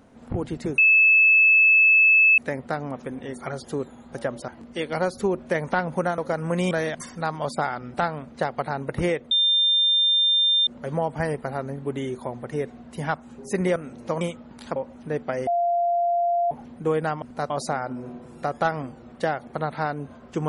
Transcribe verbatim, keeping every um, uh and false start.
ผู้ที่ถูกแต่งตั้งมาเป็นเอกอัครราชทูตประจำศาลเอกอัครราชทูตแต่งตั้งผู้นั้นกันมื้อนี้ได้นำเอาสารตั้งจากประธานประเทศไปมอบให้ประธานาธิบดีของประเทศที่รับเส้นเดียวตรงนี้ครับได้ไปโดยนำตัดเอาสารตาตั้งจากประธานจุม